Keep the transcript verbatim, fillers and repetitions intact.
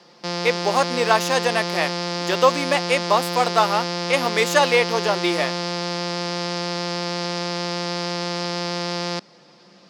ਇਹ ਬਹੁਤ ਨਿਰਾਸ਼ਾਜਨਕ ਹੈ। ਜਦੋਂ ਵੀ ਮੈਂ ਇਹ ਬੱਸ ਫੜਦਾ ਹਾਂ, ਇਹ ਹਮੇਸ਼ਾ ਲੇਟ ਹੋ ਜਾਂਦੀ ਹੈ।